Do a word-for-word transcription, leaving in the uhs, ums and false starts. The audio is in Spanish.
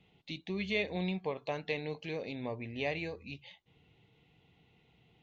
Constituye un importante núcleo inmobiliario y